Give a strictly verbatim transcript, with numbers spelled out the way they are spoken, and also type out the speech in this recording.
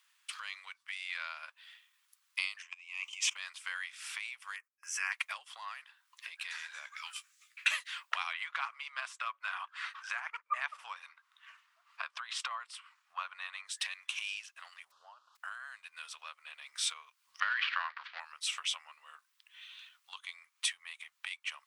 spring would be uh, Andrew, the Yankees fan's very favorite Zach Elfline, a k a. Zach Elfline. Wow, you got me messed up now. Zach Eflin had three starts, eleven innings, ten Ks, and only one earned in those eleven innings. So very strong performance for someone we're looking to make a big jump